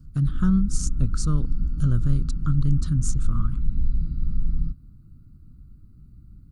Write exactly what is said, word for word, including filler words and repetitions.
Enhance, exalt, elevate and intensify.